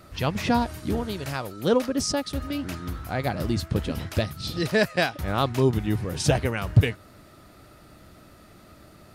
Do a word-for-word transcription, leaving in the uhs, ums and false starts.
Jump shot? You won't even have a little bit of sex with me? Mm-hmm. I got to at least put you on the bench. Yeah. And I'm moving you for a second round pick.